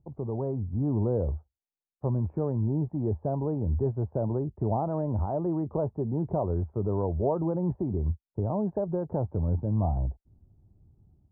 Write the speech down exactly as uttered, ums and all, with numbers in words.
up to the way you live. From ensuring easy assembly and disassembly to honoring highly requested new colors for their award-winning seating, they always have their customers in mind.